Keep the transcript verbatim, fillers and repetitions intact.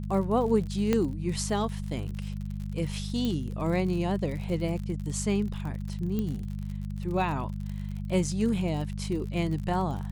Or what would you yourself think if he or any other had acted the same part to me throughout as you have to Annabella